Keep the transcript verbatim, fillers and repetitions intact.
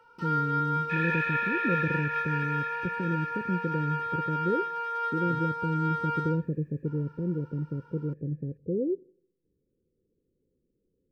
Dan menurut saya beberapa pesan WhatsApp yang sudah tergabung lima delapan satu dua satu satu delapan delapan satu delapan satu.